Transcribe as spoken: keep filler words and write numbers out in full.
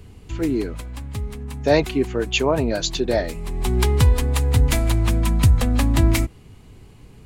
for you. Thank you for joining us today.